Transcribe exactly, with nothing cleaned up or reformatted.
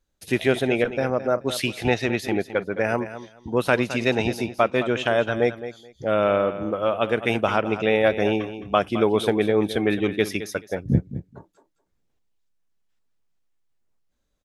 स्थितियों से नहीं करते, हम अपने आप को सीखने से भी सीमित कर देते हैं। हम वो सारी चीजें नहीं सीख पाते जो शायद हमें आ, अगर कहीं बाहर निकले या कहीं बाकी लोगों से मिले, उनसे मिलजुल के सीख सकते हैं।